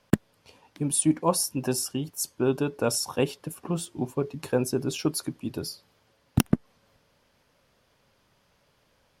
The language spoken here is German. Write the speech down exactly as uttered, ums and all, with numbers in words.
Im Südosten des Rieds bildet das rechte Flussufer die Grenze des Schutzgebietes.